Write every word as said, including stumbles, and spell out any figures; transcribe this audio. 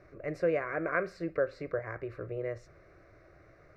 and so, yeah, I'm I'm super, super happy for Venus.